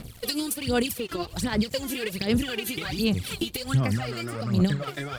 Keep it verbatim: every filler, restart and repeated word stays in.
Yo tengo un frigorífico, o sea, yo tengo un frigorífico, hay un frigorífico allí y tengo una no, caja no, de leche no, no, con mi nombre. Eva,